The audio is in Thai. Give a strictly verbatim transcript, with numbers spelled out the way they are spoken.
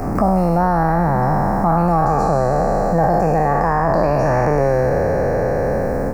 ก็มีบ้างห้องนอนแล้วจินตนาการตัวเอง